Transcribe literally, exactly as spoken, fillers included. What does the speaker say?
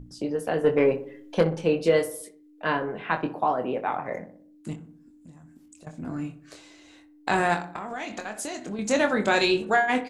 She just has a very contagious, um, happy quality about her. Yeah, yeah, definitely. Uh, all right, that's it. We did, everybody. Right.